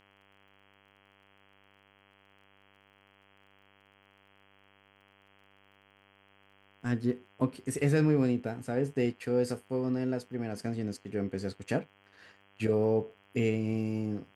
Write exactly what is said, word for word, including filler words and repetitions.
Aye- ok, es- esa es muy bonita, ¿sabes? De hecho, esa fue una de las primeras canciones que yo empecé a escuchar. Yo, eh,